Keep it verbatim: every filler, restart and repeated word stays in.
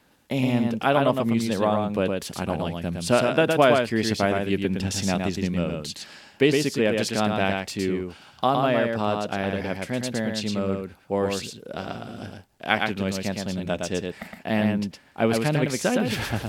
And, and I don't know if I'm using it wrong, but I don't like them. So, so that's why I was curious if either of you have been testing out these new modes. Basically, I've just gone back to, on my AirPods, I either have transparency mode or uh, active noise canceling, and that's it. And I was kind of excited